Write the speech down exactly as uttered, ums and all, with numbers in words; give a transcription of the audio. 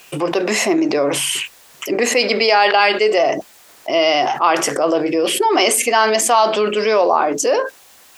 Burada büfe mi diyoruz? Büfe gibi yerlerde de e, artık alabiliyorsun ama eskiden mesela durduruyorlardı.